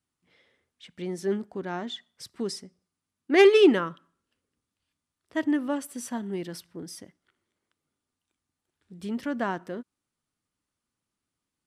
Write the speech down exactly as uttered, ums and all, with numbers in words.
Și prinzând curaj, spuse: Melina! Dar nevastă sa nu-i răspunse. Dintr-o dată,